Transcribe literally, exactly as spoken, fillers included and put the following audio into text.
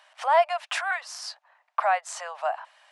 "Flag of truce!" cried Silver.